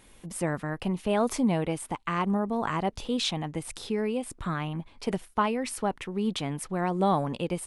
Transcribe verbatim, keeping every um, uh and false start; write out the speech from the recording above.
observer can fail to notice the admirable adaptation of this curious pine to the fire-swept regions where alone it is